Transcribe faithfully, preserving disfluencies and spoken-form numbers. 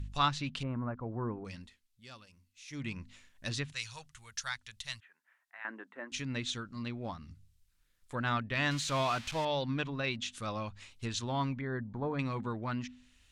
Posse came like a whirlwind, yelling, shooting, as if they hoped to attract attention, and attention they certainly won. For now Dan saw a tall, middle-aged fellow, his long beard blowing over one